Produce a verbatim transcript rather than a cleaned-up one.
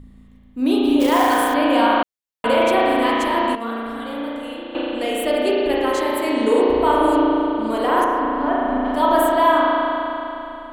मी घेरात असलेल्या भाड्याच्या घराच्या दिवाणखान्यामधील नैसर्गिक प्रकाशाचे लोट पाहून मला सुखद धक्का बसला.